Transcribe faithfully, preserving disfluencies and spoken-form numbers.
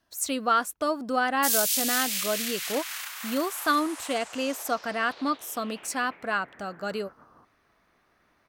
श्रीवास्तवद्वारा रचना गरिएको यो साउन्डट्र्याकले सकारात्मक समीक्षा प्राप्त गऱ्यो।